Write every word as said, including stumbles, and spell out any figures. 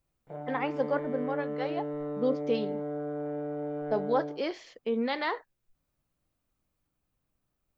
انا عايزه اجرب المره الجايه دور تاني. طب وات اف ان انا